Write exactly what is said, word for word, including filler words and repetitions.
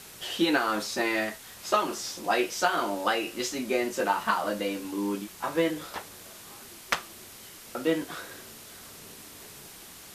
you know what I'm saying, something slight, something light, just to get into the holiday mood. I've been, I've been,